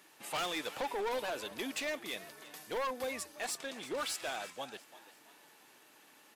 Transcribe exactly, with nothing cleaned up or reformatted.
Finally, the poker world has a new champion. Norway's Espen Jorstad won the